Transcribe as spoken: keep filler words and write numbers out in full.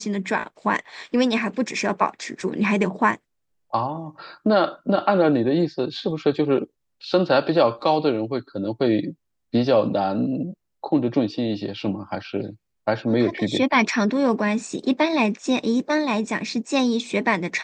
性的转换，因为你还不只是要保持住，你还得换。哦，那那按照你的意思，是不是就是身材比较高的人会可能会比较难控制重心一些，是吗？还是还是没有它跟区别？雪板长度有关系。一般来建，一般来讲是建议雪板的长